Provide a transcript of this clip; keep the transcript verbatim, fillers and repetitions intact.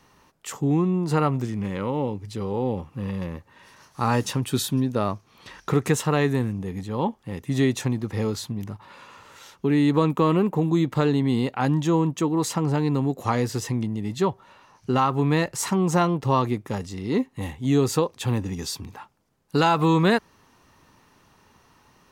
좋은 사람들이네요. 그죠? 네. 아, 참 좋습니다. 그렇게 살아야 되는데, 그죠? 네, 디제이 천이도 배웠습니다. 우리 이번 거는 공구이팔 님이 안 좋은 쪽으로 상상이 너무 과해서 생긴 일이죠. 라붐의 상상 더하기까지 네, 이어서 전해드리겠습니다. 라붐의